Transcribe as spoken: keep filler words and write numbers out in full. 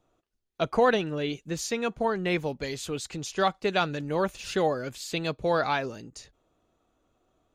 Accordingly, the Singapore Naval Base was constructed on the north shore of Singapore Island.